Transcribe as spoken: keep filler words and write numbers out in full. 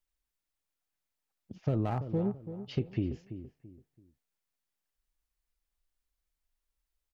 Falafel chickpeas.